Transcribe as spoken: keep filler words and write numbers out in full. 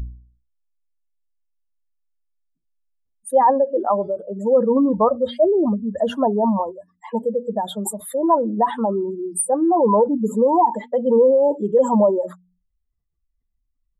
في عندك الاخضر اللي هو الرومي برضو حلو وما بيبقاش مليان ميه. احنا كده كده عشان صفينا اللحمه من السمنه والمواد الدهنيه هتحتاج ان هي يجي لها ميه،